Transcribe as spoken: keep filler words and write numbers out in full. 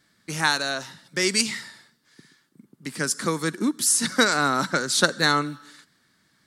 We had a baby because COVID, oops, uh, shut down